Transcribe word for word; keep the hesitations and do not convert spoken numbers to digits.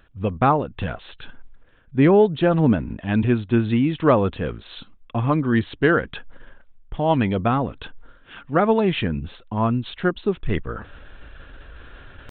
The Ballot Test. The Old Gentleman and His Diseased Relatives. A Hungry Spirit. Palming a Ballot. Revelations on Strips of Paper.